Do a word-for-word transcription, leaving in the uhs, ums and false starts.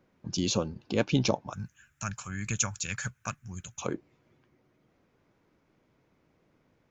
自信嘅一篇作文，但佢嘅作者卻不會讀佢。